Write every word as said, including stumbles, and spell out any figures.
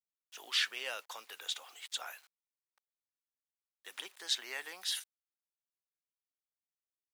So schwer konnte das doch nicht sein. Der Blick des Lehrlings